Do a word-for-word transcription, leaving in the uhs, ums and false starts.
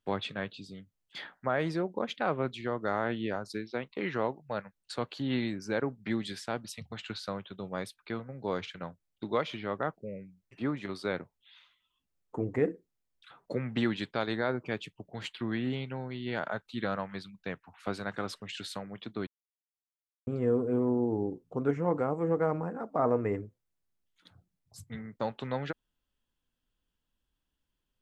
Fortnitezinho. Mas eu gostava de jogar e às vezes ainda jogo, mano. Só que zero build, sabe? Sem construção e tudo mais, porque eu não gosto, não. Tu gosta de jogar com build ou zero? Com o quê? Com build, tá ligado? Que é tipo construindo e a- atirando ao mesmo tempo, fazendo aquelas construção muito doidas. Sim, Eu, eu, quando eu jogava, eu jogava mais na bala mesmo. Então tu não